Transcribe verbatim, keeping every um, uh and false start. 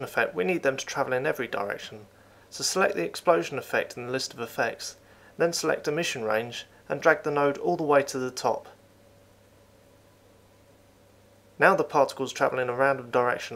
effect, we need them to travel in every direction. So select the explosion effect in the list of effects, then select emission range and drag the node all the way to the top. Now the particles travel in a random direction